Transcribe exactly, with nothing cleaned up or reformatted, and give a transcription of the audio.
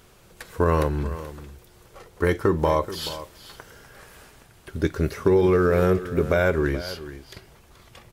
from breaker box to the controller and to the batteries.